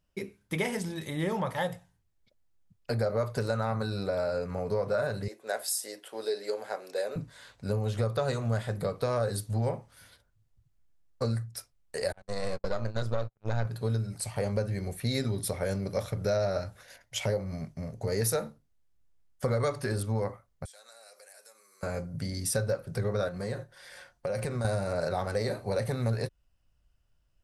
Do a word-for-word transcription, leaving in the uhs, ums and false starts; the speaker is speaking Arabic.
تجهز ل- ليومك عادي. جربت اللي انا اعمل آه، الموضوع ده، لقيت نفسي طول اليوم همدان. لو مش جربتها يوم واحد جربتها اسبوع. قلت يعني مادام الناس بقى كلها بتقول الصحيان بدري مفيد والصحيان متأخر ده مش حاجة م- م- كويسة، فجربت اسبوع عشان انا بني ادم آه، بيصدق في التجربة العلمية، ولكن ما العملية ولكن ما لقيت